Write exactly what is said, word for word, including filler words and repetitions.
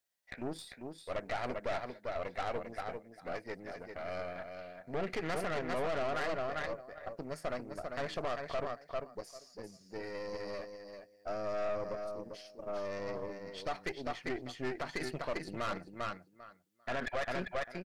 فلوس وارجعها له بضعف وارجعها له بنسبه بأزيد نسبه. ممكن مثلا اللي هو لو انا عايز لو انا عايز اخد مثلا حاجه شبه قرض قرض بس اه مش مش تحت مش مش تحت اسم قرض. بمعنى بمعنى انا دلوقتي